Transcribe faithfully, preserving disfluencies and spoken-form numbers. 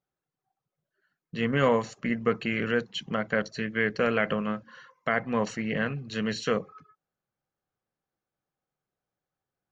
Jimmy Hoff, Pete Bucky, Rich McCarthy, Greta Latona, Pat Murphy and Jimmy Sturr.